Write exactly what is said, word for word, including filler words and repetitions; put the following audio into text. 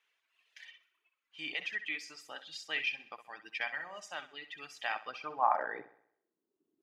He introduces legislation before the General Assembly to establish a lottery.